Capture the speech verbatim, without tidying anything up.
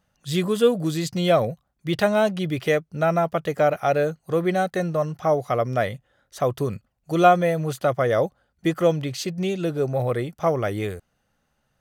जिगुजौ गुजिस्नि आव बिथाङा गिबिखेब नाना पाटेकार आरो रबिना टेन्डन फाव खालामनाय सावथुन गुलाम-ए-मुस्तफायाव बिक्रम दीक्षितनि लोगो महरै फाव लायो।